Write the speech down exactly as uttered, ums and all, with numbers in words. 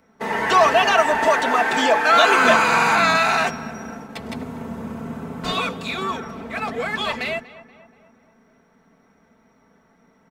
Dog, I gotta report to my P M. Let me back. Fuck you! Get a word, man.